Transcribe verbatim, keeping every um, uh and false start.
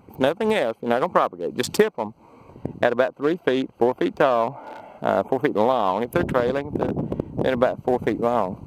Nothing else. You're not going to propagate. Just tip them at about three feet, four feet tall, uh, four feet long. If they're trailing, they're, they're about four feet long.